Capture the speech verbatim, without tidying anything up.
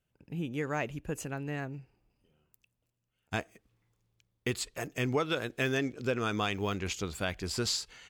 he, you're right. He puts it on them. I, it's and, and whether and then then my mind wanders to the fact: is this